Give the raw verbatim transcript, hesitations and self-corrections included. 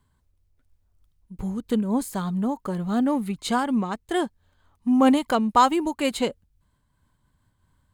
ભૂતનો સામનો કરવાનો વિચાર માત્ર મને કંપાવી મૂકે છે.